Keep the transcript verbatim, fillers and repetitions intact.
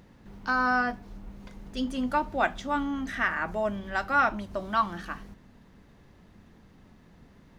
เอ่อจริงๆก็ปวดช่วงขาบนแล้วก็มีตรงน่องอะค่ะ